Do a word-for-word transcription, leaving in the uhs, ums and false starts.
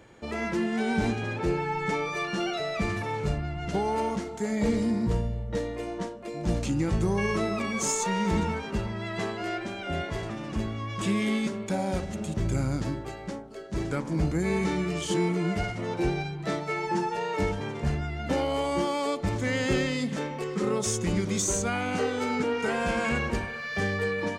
Oh, tem boquinha doce que tá petitã, dá um beijo. Oh, tem rostinho de santa